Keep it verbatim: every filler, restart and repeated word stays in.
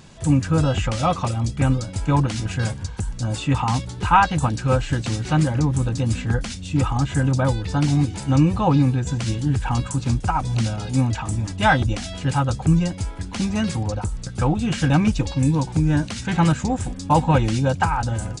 动车的首要考量标准标准就是，呃，续航。它这款车是九十三点六度的电池，续航是六百五十三公里，能够应对自己日常出行大部分的应用场景。第二一点是它的空间，空间足够大，轴距是两米九，乘坐空间非常的舒服，包括有一个大的